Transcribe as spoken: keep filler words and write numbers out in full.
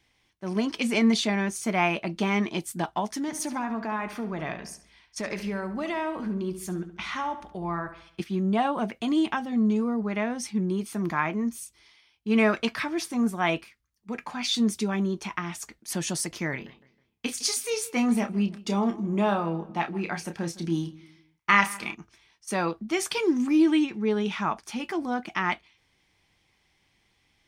The link is in the show notes today. Again, it's the Ultimate Survival Guide for Widows. So if you're a widow who needs some help, or if you know of any other newer widows who need some guidance, you know, it covers things like, what questions do I need to ask Social Security? It's just these things that we don't know that we are supposed to be asking. So this can really, really help. Take a look at